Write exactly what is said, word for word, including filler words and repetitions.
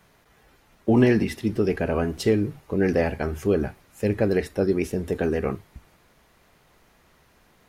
Une el distrito de Carabanchel con el de Arganzuela, cerca del Estadio Vicente Calderón.